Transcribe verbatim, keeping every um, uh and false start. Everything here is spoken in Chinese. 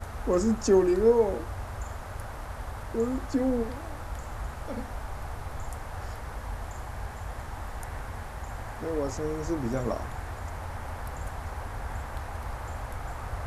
我是九零后，我是九五。那我声音是比较老。